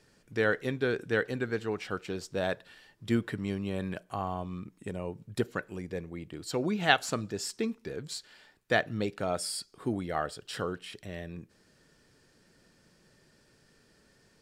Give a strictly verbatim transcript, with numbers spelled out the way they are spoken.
There are, indi- there are individual churches that do communion, um, you know, differently than we do. So we have some distinctives that make us who we are as a church. And